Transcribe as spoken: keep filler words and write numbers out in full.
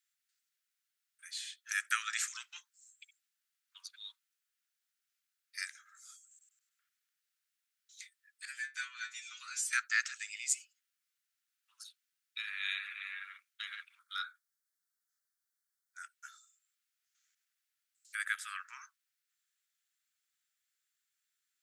ماشي. هل الدولة دي في أوروبا؟ مظبوط. حلو. هل الدولة دي اللغة الأساسية بتاعتها الإنجليزي؟ لا. لا. كده كام سؤال؟ أربعة؟